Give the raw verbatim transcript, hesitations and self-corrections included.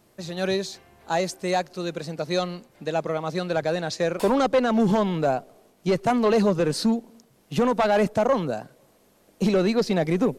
Señores, a este acto de presentación de la programación de la cadena SER, con una pena muy honda y estando lejos del sur, yo no pagaré esta ronda. Y lo digo sin acritud.